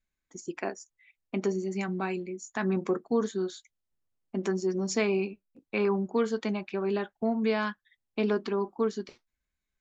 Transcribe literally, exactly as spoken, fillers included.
artísticas, entonces hacían bailes también por cursos. Entonces, no sé, eh, un curso tenía que bailar cumbia, el otro curso